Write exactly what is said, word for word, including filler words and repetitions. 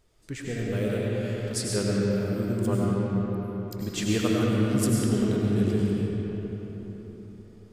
beschweren leider, dass sie dann irgendwann mit schweren Symptomen in der Linie